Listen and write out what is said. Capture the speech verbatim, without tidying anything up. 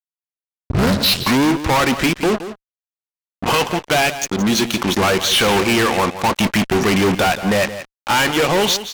Good party people, welcome back to the Music Equals Life show here on funky people radio dot net. I'm your host,